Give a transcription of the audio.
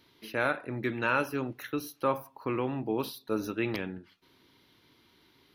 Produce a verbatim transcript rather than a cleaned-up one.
im Gymnasium Christoph Columbus das Ringen.